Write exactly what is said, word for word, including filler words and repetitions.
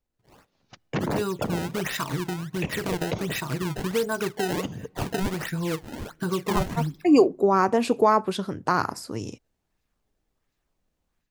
就可能会少一点，会知道的会少一点，除非那个锅它锅的时候那个锅它它有刮，但是刮不是很大，所以